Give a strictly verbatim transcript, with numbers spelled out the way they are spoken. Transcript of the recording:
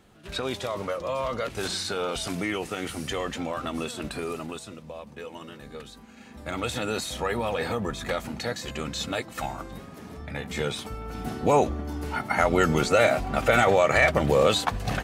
So he's talking about, oh, I got this, uh, some Beatle things from George Martin I'm listening to, and I'm listening to Bob Dylan, and he goes, and I'm listening to this Ray Wally Hubbard's guy from Texas doing Snake Farm. And it just, whoa, how weird was that? And I found out what happened was,